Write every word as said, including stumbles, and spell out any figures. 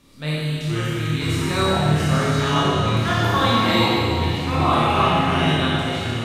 maybe two or three years ago on Discovery Channel, you can't find it. You can like